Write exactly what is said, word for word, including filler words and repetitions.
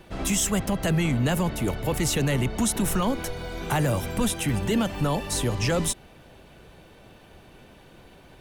Tu souhaites entamer une aventure professionnelle époustouflante? Alors postule dès maintenant sur Jobs.